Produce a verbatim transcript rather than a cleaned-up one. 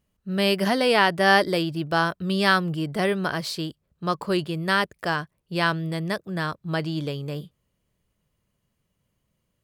ꯃꯦꯘꯥꯂꯌꯥꯗ ꯂꯩꯔꯤꯕ ꯃꯤꯌꯥꯝꯒꯤ ꯙꯔꯃ ꯑꯁꯤ ꯃꯈꯣꯏꯒꯤ ꯅꯥꯠꯀ ꯌꯥꯝꯅ ꯅꯛꯅ ꯃꯔꯤ ꯂꯩꯅꯩ꯫